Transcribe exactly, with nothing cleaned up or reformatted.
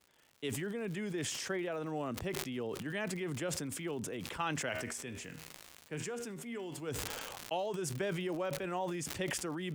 if you're going to do this trade out of the number one pick deal, you're going to have to give Justin Fields a contract extension. Because Justin Fields, with all this bevy of weapon and all these picks to rebuild